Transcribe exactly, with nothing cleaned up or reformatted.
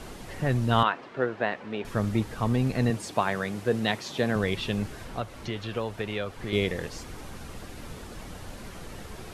cannot prevent me from becoming and inspiring the next generation of digital video creators.